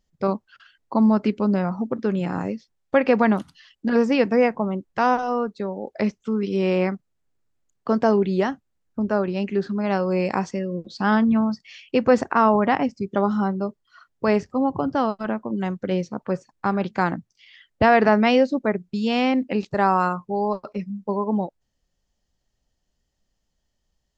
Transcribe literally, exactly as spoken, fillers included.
como tipo nuevas oportunidades. Porque bueno, no sé si yo te había comentado, yo estudié contaduría, contaduría, incluso me gradué hace dos años y pues ahora estoy trabajando pues como contadora con una empresa pues americana. La verdad me ha ido súper bien, el trabajo es un poco como